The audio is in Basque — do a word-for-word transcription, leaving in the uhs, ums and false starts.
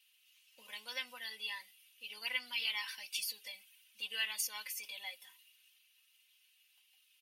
Hurrengo denboraldian, hirugarren mailara jaitsi zuten, diru arazoak zirela eta.